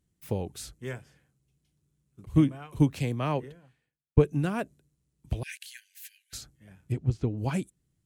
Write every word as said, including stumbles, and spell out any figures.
folks. Yes. Who came out. Who came out, yeah. but not black young folks. Yeah. It was the white